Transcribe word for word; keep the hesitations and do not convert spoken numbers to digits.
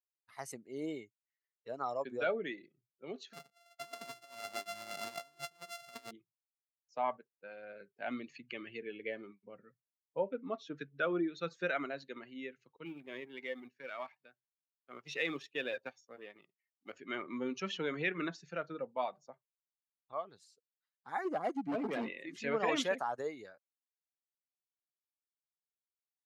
حاسم إيه؟ يا نهار في أبيض! الدوري، ما باموتش في صعب ت تأمِّن فيه الجماهير اللي جاية من برّه، هو في ماتش في الدوري قصاد فرقة ما لهاش جماهير، فكل الجماهير اللي جاية من فرقة واحدة، فما فيش أي مشكلة تحصل يعني، ما في ما ما بنشوفش جماهير من نفس الفرقة بتضرب بعض، صح؟ خالص، عادي، عادي طيب بيكون في يعني في مش في هيبقى في أي مناوشات مشاكل. عادية.